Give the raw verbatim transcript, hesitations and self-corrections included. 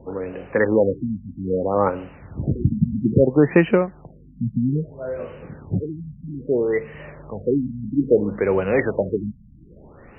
como en tres días que me graban. ¿Por qué sé yo? Pero bueno, eso tampoco